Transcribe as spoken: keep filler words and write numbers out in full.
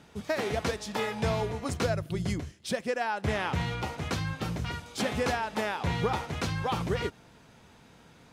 Hey, I bet you didn't know it was better for you. Check it out now. Check it out now. Rock, rock, rip.